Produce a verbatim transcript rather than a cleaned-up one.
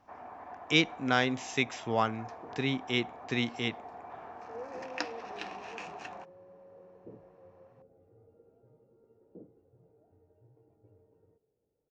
eight nine six one three eight three eight.